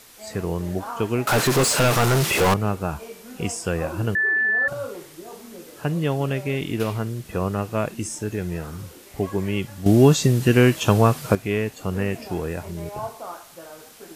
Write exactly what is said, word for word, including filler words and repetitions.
새로운 목적을 가지고 살아가는 변화가 있어야 하는 것입니다. 한 영혼에게 이러한 변화가 있으려면 복음이 무엇인지를 정확하게 전해 주어야 합니다.